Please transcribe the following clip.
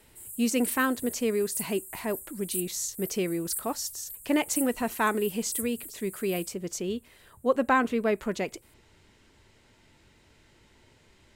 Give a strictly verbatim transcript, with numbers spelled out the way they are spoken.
using found materials to help reduce materials costs, connecting with her family history through creativity, what the Boundary Way project